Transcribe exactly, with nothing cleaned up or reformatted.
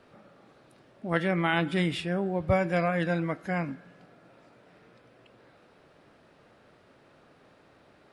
وجمع جيشه وبادر إلى المكان.